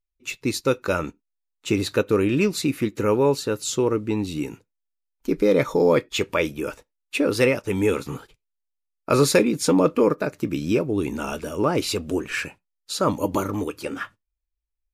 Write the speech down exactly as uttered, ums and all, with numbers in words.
чатый стакан, через который лился и фильтровался от ссора бензин. Теперь охотче пойдет. Че зря ты мерзнуть. А засорится мотор, так тебе Евулу и надо. Лайся больше. Сам обормотина.